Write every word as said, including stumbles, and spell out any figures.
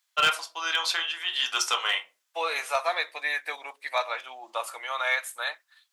tarefas poderiam ser divididas também. Pô, exatamente, poderia ter o grupo que vai atrás do, das caminhonetes, né?